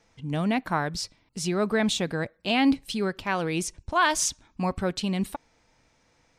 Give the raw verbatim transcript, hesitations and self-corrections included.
no net carbs, zero gram sugar, and fewer calories, plus more protein and fiber.